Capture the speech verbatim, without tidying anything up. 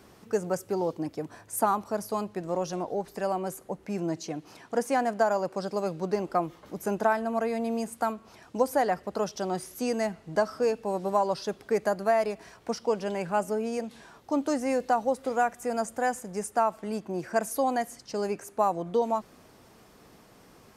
З безпілотників. Сам Херсон під ворожими обстрілами з опівночі. Росіяни вдарили по житлових будинках у центральному районі міста. В оселях потрощено стіни, дахи, повибивало шибки та двері, пошкоджений газогін. Контузію та гостру реакцію на стрес дістав літній херсонець. Чоловік спав удома.